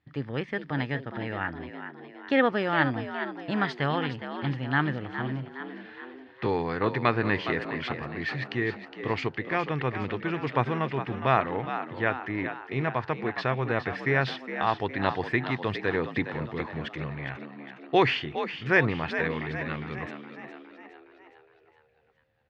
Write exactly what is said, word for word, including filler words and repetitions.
τη βοήθεια του Παναγιώτη Παπαϊωάννου. Κύριε Παπαϊωάννου, είμαστε όλοι εν δυνάμει δολοφόνοι? Το ερώτημα δεν έχει εύκολες απαντήσεις και προσωπικά όταν το αντιμετωπίζω προσπαθώ να το τουμπάρω, γιατί είναι από αυτά που εξάγονται απευθείας από την αποθήκη των στερεοτύπων που έχουμε ως κοινωνία. Όχι, δεν είμαστε όλοι εν δυνάμει δολοφόνοι.